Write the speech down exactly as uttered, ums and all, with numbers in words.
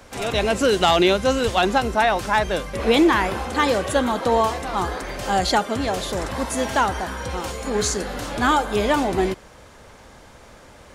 有两个是老牛，这是晚上才有开的。原来它有这么多啊，呃，小朋友所不知道的啊故事，然后也让我们。